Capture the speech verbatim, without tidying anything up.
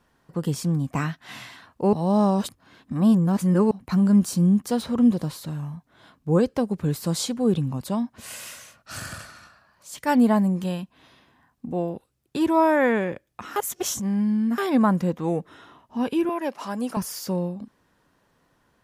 하고 계십니다. 어, 미너스노 방금 진짜 소름 돋았어요. 뭐 했다고 벌써 십오 일인 거죠? 하, 시간이라는 게 뭐 일월 하나일만 돼도 아, 일월에 반이 갔어.